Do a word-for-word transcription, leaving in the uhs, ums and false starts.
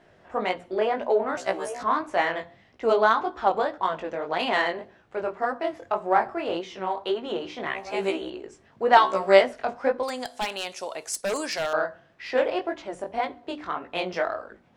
permits landowners in Wisconsin to allow the public onto their land for the purpose of recreational aviation activities, without the risk of crippling financial exposure should a participant become injured.